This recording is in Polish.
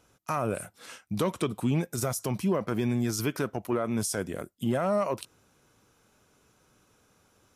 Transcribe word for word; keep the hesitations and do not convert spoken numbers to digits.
Ale doktor Quinn zastąpiła pewien niezwykle popularny serial. Ja od